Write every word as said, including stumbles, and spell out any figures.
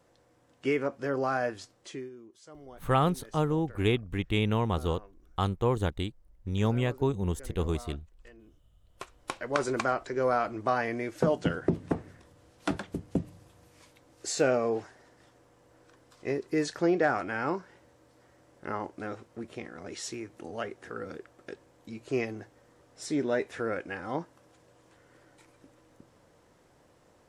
France আৰু great ব্ৰিটেইনৰ মাজত আন্তৰ্জাতিক নিয়মীয়াকৈ অনুষ্ঠিত হৈছিল। I wasn't about to go out and buy a new filter. So it is cleaned out now. I don't know, we can't really see the light through it, but you can see light through it now.